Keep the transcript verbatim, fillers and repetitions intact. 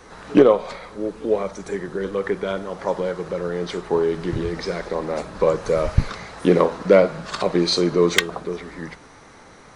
You know, we'll, we'll have to take a great look at that, and I'll probably have a better answer for you, give you exact on that. But uh, you know, that obviously those are those are huge.